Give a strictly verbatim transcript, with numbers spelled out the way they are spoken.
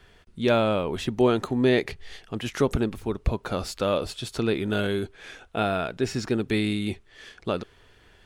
Yo, it's your boy Uncle Mick. I'm just dropping in before the podcast starts just to let you know uh, this is going to be like the